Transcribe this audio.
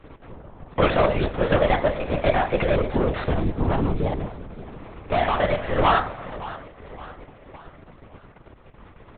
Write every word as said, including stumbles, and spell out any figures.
Aujourd'hui, vous aurez la possibilité d'intégrer les solutions du pouvoir mondial. Et avant d'aller plus loin,